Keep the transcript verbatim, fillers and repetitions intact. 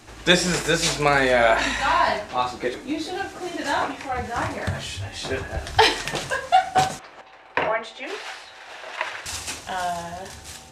This is this is my uh, oh God. awesome kitchen. You should have cleaned it out before I got here. I, sh I should have. Orange juice. Uh.